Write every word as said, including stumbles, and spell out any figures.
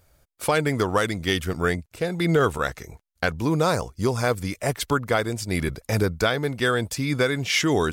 Finding the right engagement ring can be nerve-wracking. At Blue Nile, you'll have the expert guidance needed and a diamond guarantee that ensures